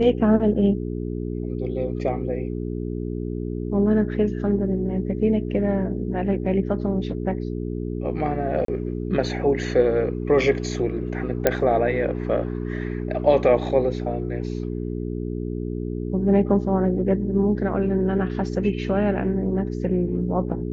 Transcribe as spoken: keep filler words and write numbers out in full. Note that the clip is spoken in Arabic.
ازيك عامل ايه؟ الحمد لله، وانت عاملة ايه؟ والله انا بخير الحمد لله. انت فينك كده؟ بقالي بقالي فترة ما شفتكش. ما انا مسحول في بروجيكتس والامتحانات داخلة عليا فقاطع خالص على الناس. ربنا يكون في عونك بجد. ممكن اقول ان انا حاسة بيك شوية لان نفس الوضع.